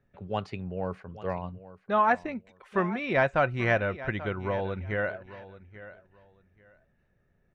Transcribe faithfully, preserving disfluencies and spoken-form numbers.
wanting more from Thrawn. No, I think for me, I thought he had a pretty good role in here.